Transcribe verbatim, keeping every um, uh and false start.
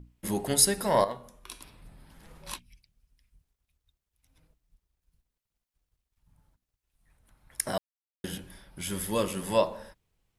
Niveau conséquent, hein. Ah, je, je vois, je vois.